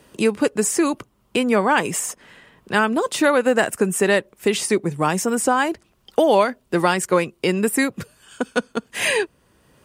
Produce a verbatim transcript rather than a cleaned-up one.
you put the soup in your rice. Now, I'm not sure whether that's considered fish soup with rice on the side or the rice going in the soup.